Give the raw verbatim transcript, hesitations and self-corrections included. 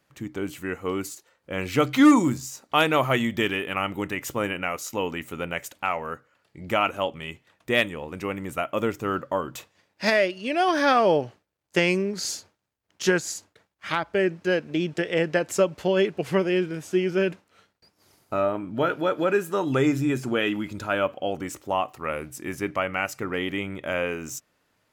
two-thirds of your host, and J'accuse! I know how you did it, and I'm going to explain it now slowly for the next hour. God help me. Daniel, and joining me is that other third, Art. Hey, you know how things just happen that need to end at some point before the end of the season? Um, what, what, what is the laziest way we can tie up all these plot threads? Is it by masquerading as